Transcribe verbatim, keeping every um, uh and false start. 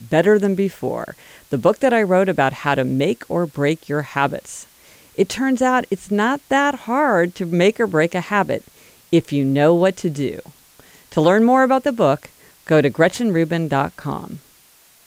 Better Than Before, the book that I wrote about how to make or break your habits. It turns out it's not that hard to make or break a habit if you know what to do. To learn more about the book, go to Gretchen Rubin dot com.